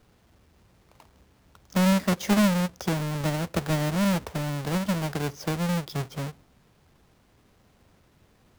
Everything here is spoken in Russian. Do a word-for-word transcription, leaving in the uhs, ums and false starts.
Я не хочу менять тему, давай поговорим о твоем друге миграционном гиде.